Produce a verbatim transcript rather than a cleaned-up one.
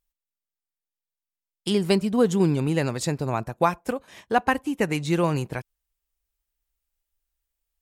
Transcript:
Il ventidue giugno millenovecentonovantaquattro la partita dei gironi tra